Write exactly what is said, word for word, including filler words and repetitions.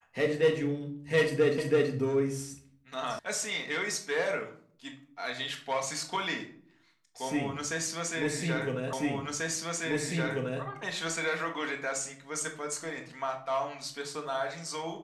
Red Dead um, Red Dead, Red Dead dois. Não, assim, eu espero que a gente possa escolher. Como, não Sim. sei se No você já, cinco, né? como, não Sim. sei se No você já, cinco, né? provavelmente você já jogou G T A V, que você pode escolher entre matar um dos personagens ou